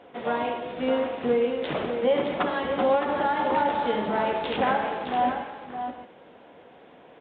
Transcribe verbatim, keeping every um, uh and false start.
Right, two, three. This side, north side, watches. Right, stop, left.